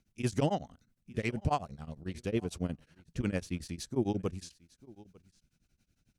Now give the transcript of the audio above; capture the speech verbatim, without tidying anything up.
is gone. David Pollack. Now, Reese Davis went to an S E C school, but he's